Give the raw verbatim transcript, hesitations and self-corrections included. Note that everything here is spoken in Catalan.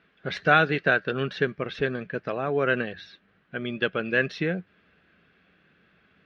Està editat en un cent per cent en català o aranès, amb independència